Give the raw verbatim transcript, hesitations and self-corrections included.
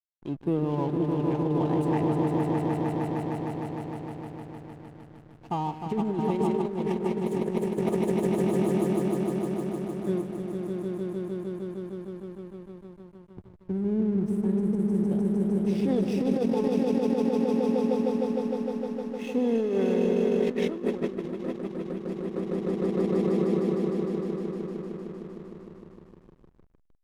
一个物品，然后我来猜吧。好，就是你可以先。嗯嗯，是吃的东西，是。